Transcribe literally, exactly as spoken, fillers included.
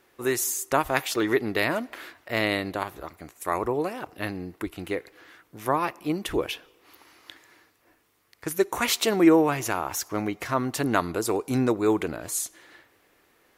this stuff actually written down, and I, I can throw it all out and we can get right into it. Because the question we always ask when we come to Numbers or in the wilderness